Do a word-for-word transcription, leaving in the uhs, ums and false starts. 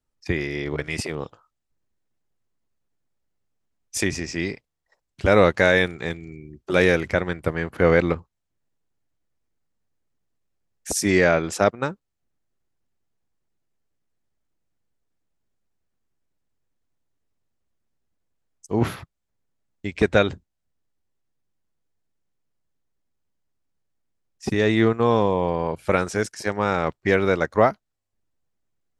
Sí, buenísimo. Sí, sí, sí. Claro, acá en, en Playa del Carmen también fui a verlo. Sí, al Sabna. Uf, ¿y qué tal? Sí, hay uno francés que se llama Pierre de la Croix.